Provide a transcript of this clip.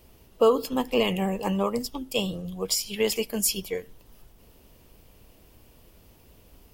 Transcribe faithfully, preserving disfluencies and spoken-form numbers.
Both McLennard and Lawrence Montaigne were seriously considered.